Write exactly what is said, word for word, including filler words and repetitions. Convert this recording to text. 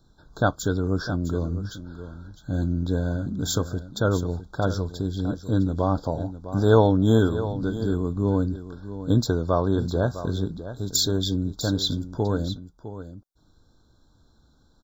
capture the Russian guns and uh, they suffered terrible casualties in, in the battle. They all knew that they were going into the Valley of Death, as it, it says in Tennyson's poem.